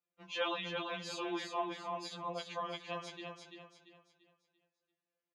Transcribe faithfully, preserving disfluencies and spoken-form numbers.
Jelly, jelly, solely, solely, constant electronic incidents.